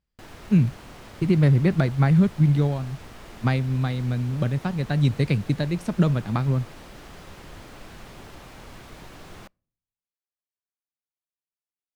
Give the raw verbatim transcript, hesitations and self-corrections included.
Ừ. Thế thì mày phải biết bài My Heart Will Go On. Mày mày mình bật lên phát người ta nhìn thấy cảnh Titanic sắp đâm vào tảng băng luôn.